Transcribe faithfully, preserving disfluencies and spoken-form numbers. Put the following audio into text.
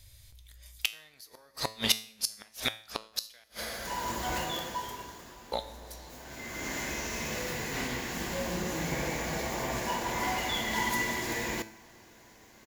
Turing's oracle machines are mathematical abstractions.